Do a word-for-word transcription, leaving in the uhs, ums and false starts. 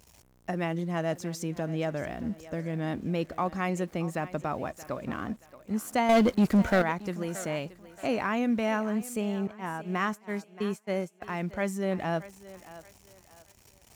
imagine how that's received on the other end. They're going to make all kinds of things up about what's going on. Instead, you can proactively say, hey, I am balancing a master's thesis. I'm president of